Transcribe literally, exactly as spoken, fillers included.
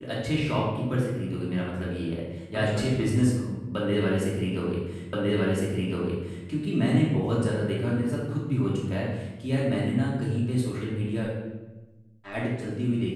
अच्छे शॉपकीपर से खरीदोगे, मेरा मतलब ये है, या अच्छा। अच्छे बिजनेस बंदे वाले से खरीदोगे, बंदे वाले से खरीदोगे। क्योंकि मैंने बहुत ज़्यादा देखा और मेरे साथ खुद भी हो चुका है कि यार मैंने ना कहीं पे सोशल मीडिया ऐड चलती हुई देखी